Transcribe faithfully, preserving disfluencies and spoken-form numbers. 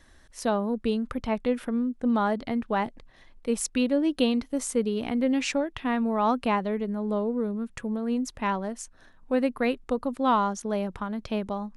So, being protected from the mud and wet, they speedily gained the city, and in a short time were all gathered in the low room of Tourmaline's palace, where the great book of laws lay upon a table.